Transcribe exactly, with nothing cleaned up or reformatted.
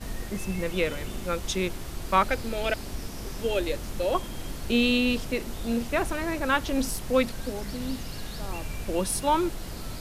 mislim, ne vjerujem. Znači, fakat mora voljeti to. I htjela sam na neki način spojiti hobi sa poslom.